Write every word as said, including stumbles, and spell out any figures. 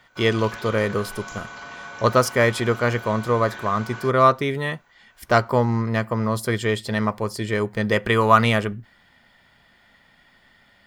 jedlo, ktoré je dostupné. Otázka je, či dokáže kontrolovať kvantitu relatívne v takom nejakom množstve, že ešte nemá pocit, že je úplne deprivovaný a že